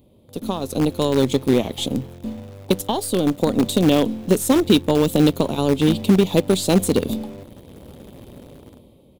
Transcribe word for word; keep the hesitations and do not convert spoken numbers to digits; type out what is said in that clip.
to cause a nickel allergic reaction. It's also important to note that some people with a nickel allergy can be hypersensitive.